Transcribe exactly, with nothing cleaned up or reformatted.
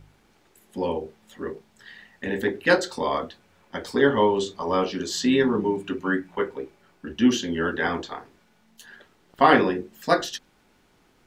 flow through. And if it gets clogged, a clear hose allows you to see and remove debris quickly, reducing your downtime. Finally, flex